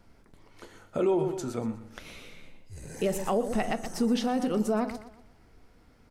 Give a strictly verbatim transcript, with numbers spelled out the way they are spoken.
Hallo zusammen. Er ist auch per App zugeschaltet und sagt: